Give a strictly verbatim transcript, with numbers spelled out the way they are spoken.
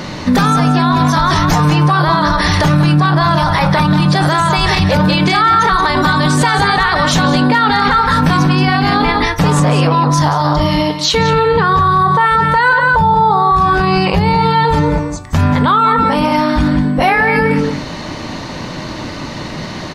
Did you know that that boy is an armed man buried?